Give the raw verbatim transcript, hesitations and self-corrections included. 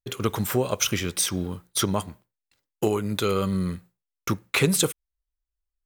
oder Komfortabstriche zu, zu machen. Und ähm, du kennst ja